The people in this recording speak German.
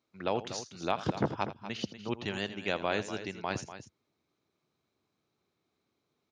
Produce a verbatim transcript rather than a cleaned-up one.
am lautesten lacht, hat nicht notwendigerweise den meisten